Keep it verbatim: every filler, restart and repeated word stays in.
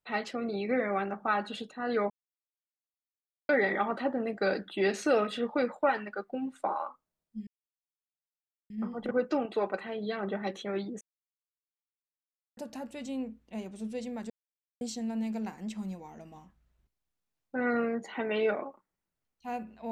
排球你一个人玩的话，就是它有个人，然后他的那个角色是会换那个攻防，然后就会动作不太一样，就还挺有意思。他他最近哎也不是最近吧，就更新了那个篮球，你玩了吗？嗯，还没有。他我